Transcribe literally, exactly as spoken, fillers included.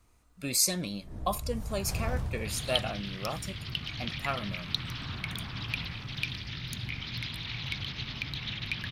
Buscemi often plays characters that are neurotic and paranoid.